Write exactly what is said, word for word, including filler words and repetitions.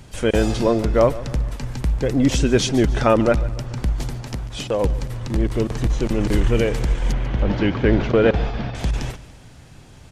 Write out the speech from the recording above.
trains long ago. Getting used to this new camera, so the ability to manoeuvre it and do things with it.